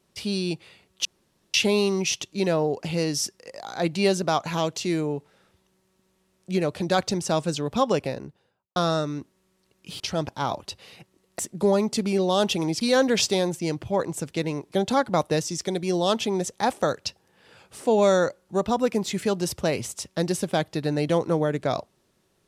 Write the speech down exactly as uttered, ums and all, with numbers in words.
he ch- changed, you know, his ideas about how to, you know, conduct himself as a Republican, um, he Trump out. It's going to be launching, and he's, he understands the importance of getting, going to talk about this. He's going to be launching this effort for Republicans who feel displaced and disaffected and they don't know where to go.